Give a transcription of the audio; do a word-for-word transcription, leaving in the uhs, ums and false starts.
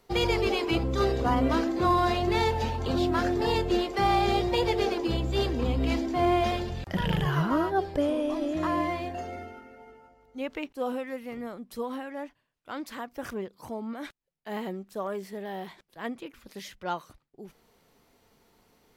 Bitte, bitte, bitte und zwei macht neune. Ich mach mir die Welt, bitte, bitte, wie sie mir gefällt. Rabe. Liebe Zuhörerinnen und Zuhörer, ganz herzlich willkommen ähm, zu unserer Sendung von der Sprache auf